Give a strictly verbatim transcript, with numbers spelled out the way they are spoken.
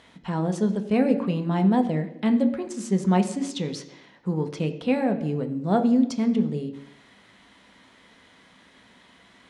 palace of the Fairy Queen, my mother, and the princesses, my sisters, who will take care of you and love you tenderly.